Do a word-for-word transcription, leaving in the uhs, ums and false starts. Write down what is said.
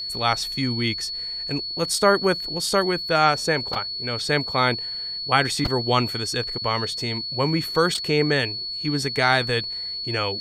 the last few weeks. And let's start with we'll start with uh, Sam Klein. You know, Sam Klein, wide receiver one for this Ithaca Bombers team. When we first came in, he was a guy that, you know,